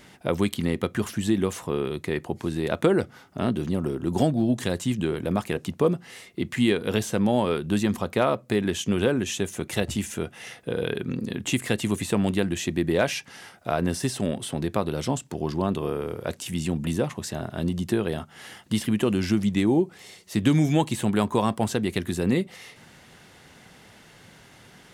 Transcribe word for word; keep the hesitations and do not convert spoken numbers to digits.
a avoué qu'il n'avait pas pu refuser l'offre euh, qu'avait proposée Apple, hein, devenir le, le grand gourou créatif de la marque à la petite pomme. Et puis euh, récemment, euh, deuxième fracas, Pelle Schnodel, le chef créatif, euh, Chief Creative Officer mondial de chez B B H, a annoncé son, son départ de l'agence pour rejoindre euh, Activision Blizzard. Je crois que c'est un, un éditeur et un distributeur de jeux vidéo. C'est deux mouvements qui semblaient encore impensables il y a quelques années.